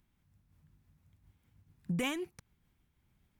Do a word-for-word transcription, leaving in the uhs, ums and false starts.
Dentro